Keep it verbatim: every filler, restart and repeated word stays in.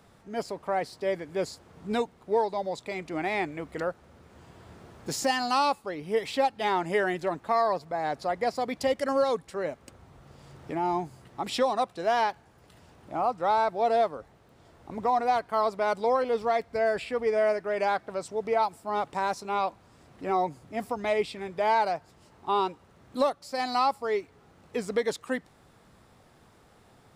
missile crisis day that this nuke world almost came to an end, nuclear. The San Onofre here, shutdown hearings are in Carlsbad, so I guess I'll be taking a road trip. You know, I'm showing up to that. You know, I'll drive, whatever. I'm going to that Carlsbad. Lori lives right there. She'll be there, the great activist. We'll be out in front passing out, you know, information and data on, look, San Onofre is the biggest creep